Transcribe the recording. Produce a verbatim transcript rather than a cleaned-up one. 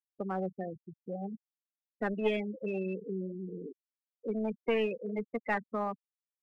tomado esa decisión. También eh, eh, en este en este caso